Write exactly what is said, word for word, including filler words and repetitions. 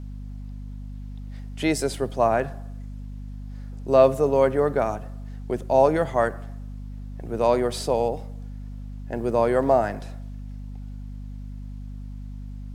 Jesus replied, "Love the Lord your God with all your heart and with all your soul and with all your mind."